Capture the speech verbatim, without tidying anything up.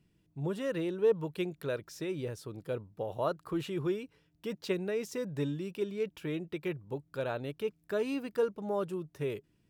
मुझे railway booking clerk से यह सुनकर बहुत खुशी हुई कि चेन्नई से दिल्ली के लिए ट्रेन टिकट बुक कराने के कई विकल्प मौजूद थे।